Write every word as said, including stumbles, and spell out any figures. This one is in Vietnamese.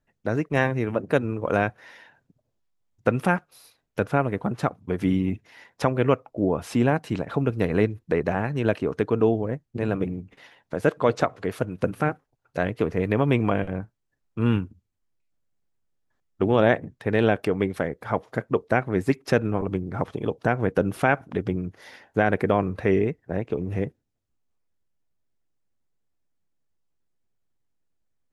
Đá dịch ngang thì vẫn cần gọi là tấn pháp. Tấn pháp là cái quan trọng, bởi vì trong cái luật của Silat thì lại không được nhảy lên để đá như là kiểu taekwondo ấy, nên là mình phải rất coi trọng cái phần tấn pháp. Đấy kiểu thế, nếu mà mình mà ừ, đúng rồi đấy, thế nên là kiểu mình phải học các động tác về dích chân, hoặc là mình học những động tác về tấn pháp để mình ra được cái đòn thế đấy, kiểu như thế.